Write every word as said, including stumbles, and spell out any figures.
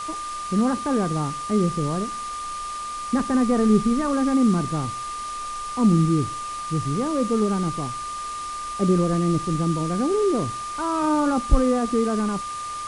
Que no l'està allargar. Ahí deixeu, ¿vale? Ja estan aquí a relucideu, les anem marcar. Oh, mon Dieu. Relucideu i tot l'hora fa. E di loro ne spunzano un po' da cavolino. Oh, la polizia ci la cana.